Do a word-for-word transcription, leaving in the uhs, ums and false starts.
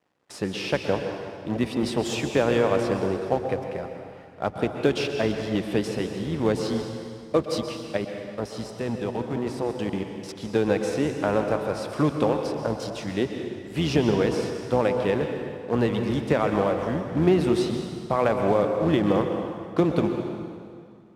celle chacun, une définition supérieure à celle d'un écran quatre K. Après Touch I D et Face I D, voici Optic I D, un système de reconnaissance de l'iris qui donne accès à l'interface flottante intitulée VisionOS, dans laquelle on navigue littéralement à vue, mais aussi par la voix ou les mains, comme Tom Cruise.